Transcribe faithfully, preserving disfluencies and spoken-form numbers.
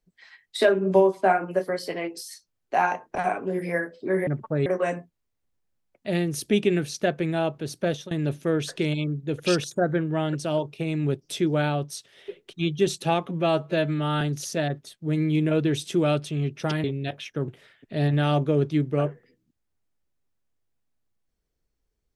showed both um, the first innings that uh, we were here. We were here to win. And speaking of stepping up, especially in the first game, the first seven runs all came with two outs. Can you just talk about that mindset when you know there's two outs and you're trying an extra? And I'll go with you, bro.